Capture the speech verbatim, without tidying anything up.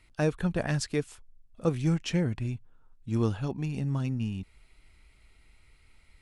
I have come to ask if, of your charity, you will help me in my need.